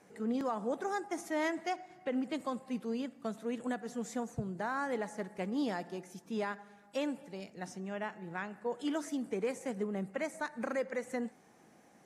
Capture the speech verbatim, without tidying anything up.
que unido a otros antecedentes permiten constituir, construir una presunción fundada de la cercanía que existía entre la señora Vivanco y los intereses de una empresa representada